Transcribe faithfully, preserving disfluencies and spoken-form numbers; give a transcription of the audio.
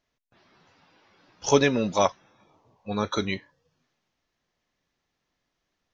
Prenez mon bras, mon inconnue.